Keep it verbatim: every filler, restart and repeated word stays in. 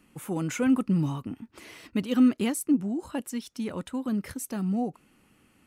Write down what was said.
Schönen guten Morgen. Mit ihrem ersten Buch hat sich die Autorin Christa Moog